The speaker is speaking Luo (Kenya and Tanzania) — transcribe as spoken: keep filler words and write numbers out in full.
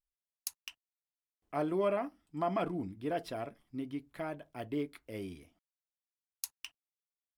Aluora ma maroon gi rachar nigi kad adek e iye.